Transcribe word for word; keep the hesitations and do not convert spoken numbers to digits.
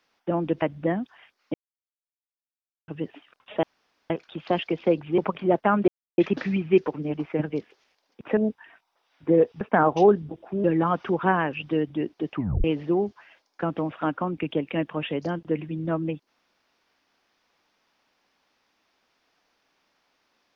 de Pattedin, qu'ils sachent que ça existe, pour qu'ils attendent d'être épuisés pour venir des services. De, c'est un rôle beaucoup de l'entourage de, de, de tout le réseau, quand on se rend compte que quelqu'un est proche aidant, de lui nommer.